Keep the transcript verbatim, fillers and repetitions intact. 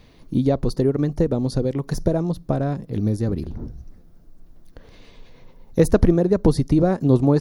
Y ya posteriormente vamos a ver lo que esperamos para el mes de abril. Esta primera diapositiva nos muestra